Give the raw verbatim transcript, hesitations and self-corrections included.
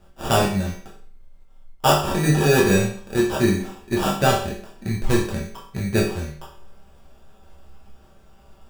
stagnant. Absolute order exists is static, implicit, indifferent.